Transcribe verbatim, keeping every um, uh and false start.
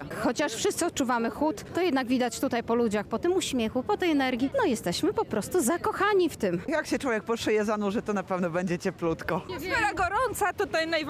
Chociaż wszyscy odczuwamy chłód, to jednak widać tutaj po ludziach, po tym uśmiechu, po tej energii, no jesteśmy po prostu zakochani w tym. Jak się człowiek po szyję zanurzy, to na pewno będzie cieplutko. Atmosfera gorąca, tutaj najważniejsze.